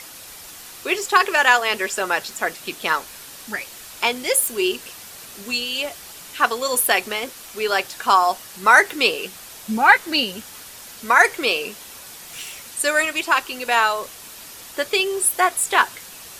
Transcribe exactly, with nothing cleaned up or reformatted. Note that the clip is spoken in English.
We just talk about Outlander so much, it's hard to keep count. Right. And this week, we have a little segment we like to call Mark Me. Mark Me. Mark Me. So we're going to be talking about the things that stuck.